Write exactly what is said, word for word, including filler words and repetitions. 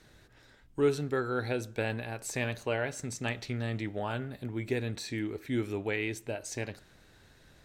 Rosenberger has been at Santa Clara since nineteen ninety-one, and we get into a few of the ways that Santa